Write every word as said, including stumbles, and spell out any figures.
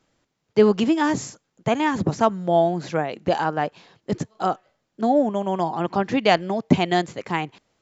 They were giving us telling us about some malls right that are like it's uh no no no no on the contrary there are no tenants that kind